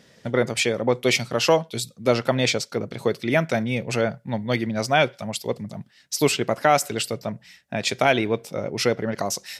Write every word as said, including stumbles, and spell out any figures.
бренд вообще работает очень хорошо. То есть даже ко мне сейчас, когда приходят клиенты, они уже, ну, многие меня знают, потому что вот мы там слушали подкаст или что-то там читали, и вот уже примелькался.